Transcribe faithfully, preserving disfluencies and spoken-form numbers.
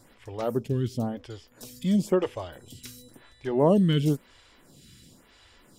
for laboratory scientists and certifiers. The alarm measures